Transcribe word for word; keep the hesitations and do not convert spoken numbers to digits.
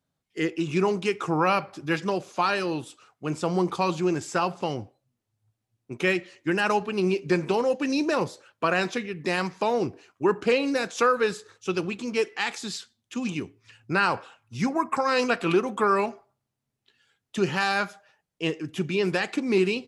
It, it, you don't get corrupt. There's no files when someone calls you in a cell phone. Okay? You're not opening it. Then don't open emails, but answer your damn phone. We're paying that service so that we can get access to you. Now, you were crying like a little girl to have, to be in that committee